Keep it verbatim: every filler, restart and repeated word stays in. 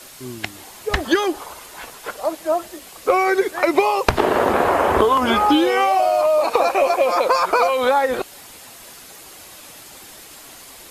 Yo! Achter, achter! Nee, hij valt! Oh, ja! Oh, rijden!